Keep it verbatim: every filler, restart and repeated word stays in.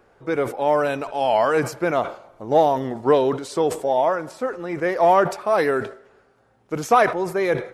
A bit of R and R. It's been a long road so far, and certainly they are tired. The disciples, they had